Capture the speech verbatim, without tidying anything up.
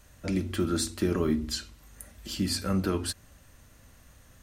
to the steroids. He's under